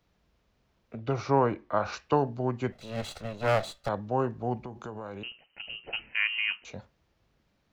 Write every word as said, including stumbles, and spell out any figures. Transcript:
Джой, а что будет, если я с тобой буду говорить иначе?